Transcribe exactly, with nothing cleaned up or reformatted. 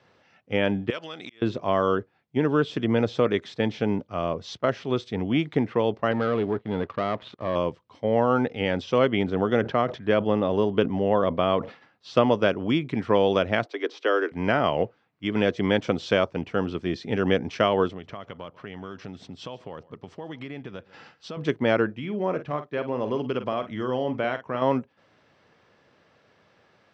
And Devlin is our University of Minnesota Extension uh, specialist in weed control, primarily working in the crops of corn and soybeans. And we're going to talk to Devlin a little bit more about some of that weed control that has to get started now, even as you mentioned, Seth, in terms of these intermittent showers, and we talk about pre-emergence and so forth. But before we get into the subject matter, do you want to talk, Devlin, a little bit about your own background?